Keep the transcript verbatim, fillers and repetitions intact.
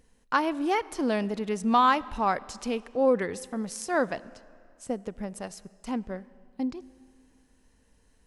"I have yet to learn that it is my part to take orders from a servant," said the princess with temper, and did